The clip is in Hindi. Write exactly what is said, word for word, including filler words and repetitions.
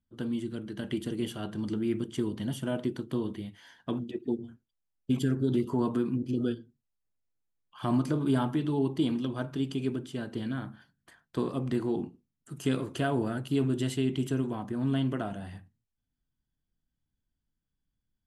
बदतमीजी कर देता टीचर के साथ, मतलब ये बच्चे होते हैं ना, शरारती तत्व होते हैं। अब देखो टीचर को देखो, अब मतलब हाँ मतलब यहाँ पे तो होते हैं, मतलब हर तरीके के बच्चे आते हैं ना। तो अब देखो क्या क्या हुआ कि अब जैसे टीचर वहाँ पे ऑनलाइन पढ़ा रहा है,